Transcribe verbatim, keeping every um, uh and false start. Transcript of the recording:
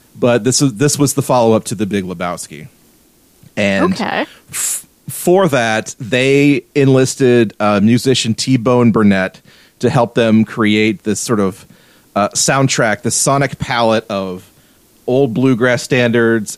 But this was this was the follow up to The Big Lebowski, and okay. f- for that they enlisted uh, musician T-Bone Burnett to help them create this sort of uh, soundtrack, the sonic palette of old bluegrass standards